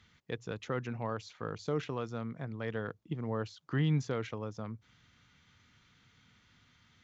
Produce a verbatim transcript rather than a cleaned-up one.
It's a Trojan horse for socialism and later, even worse, green socialism.